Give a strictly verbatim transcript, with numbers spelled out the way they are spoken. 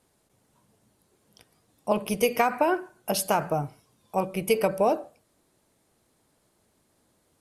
El qui té capa es tapa; el qui té capot...